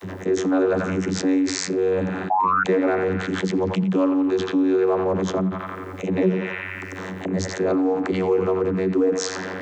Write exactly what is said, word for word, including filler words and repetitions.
Es una de las dieciséis eh, que integran el trigésimo quinto álbum de estudio de Van Morrison. En, el, en este álbum que llevó el nombre de Duets,